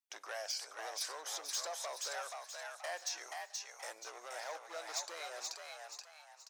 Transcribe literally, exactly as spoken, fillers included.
to grasp it. We're going to throw some stuff out there at you, and we're going to help you understand